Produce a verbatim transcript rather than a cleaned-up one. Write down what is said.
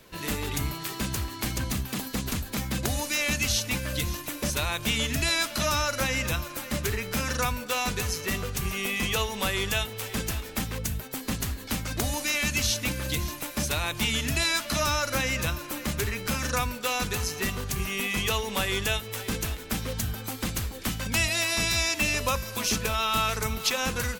Bu verişlikке sabili karayla, bir gramda bizden uyalmayla. Bu verişlikke sabili karayla, bir gramda bizden uyalmayla. Meni bapkuşlarım çabır